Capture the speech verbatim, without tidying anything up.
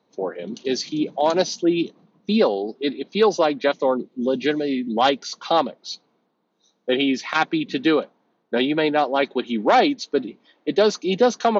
for him is he honestly feel it, it feels like Jeff Thorne legitimately likes comics, that he's happy to do it. Now, you may not like what he writes, but it does he does come